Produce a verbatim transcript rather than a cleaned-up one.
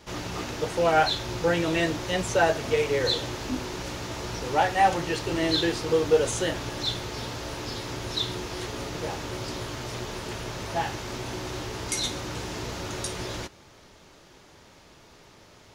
before I bring them in inside the gate area. So right now we're just going to introduce a little bit of scent. Okay.